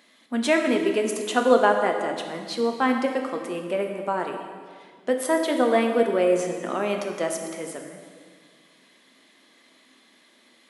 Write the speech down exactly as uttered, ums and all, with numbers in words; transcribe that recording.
When Germany begins to trouble about that Dutchman, she will find difficulty in getting the body. But such are the languid ways of an Oriental despotism.